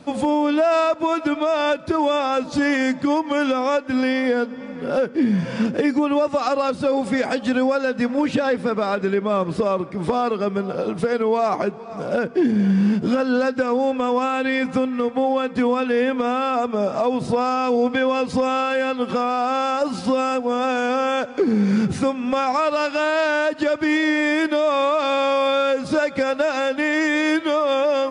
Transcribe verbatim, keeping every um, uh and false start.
ولا بد ما تواسيكم العدلين. يقول وضع راسه في حجر ولدي، مو شايفه بعد الإمام، صار فارغة من ألفين وواحد. غلده مواريث النبوة والإمامة، أوصاه بوصايا خاصة، ثم عرغ جبينه سكن أنينه.